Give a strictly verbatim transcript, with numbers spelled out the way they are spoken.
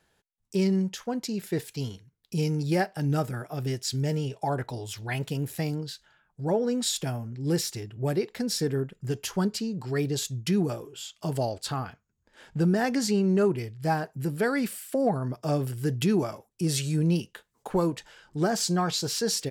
In twenty fifteen, in yet another of its many articles ranking things, Rolling Stone listed what it considered the twenty greatest duos of all time. The magazine noted that the very form of the duo is unique, quote, less narcissistic